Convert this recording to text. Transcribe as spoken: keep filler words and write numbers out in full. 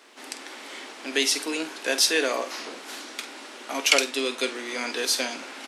And basically, that's it. I'll, I'll try to do a good review on this, and